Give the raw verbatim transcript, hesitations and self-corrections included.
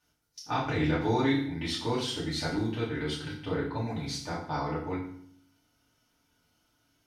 Apre i lavori un discorso di saluto dello scrittore comunista Paolo Voltaire.